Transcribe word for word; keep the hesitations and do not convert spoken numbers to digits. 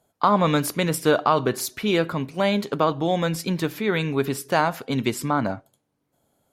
Armaments Minister Albert Speer complained about Bormann's interfering with his staff in this manner.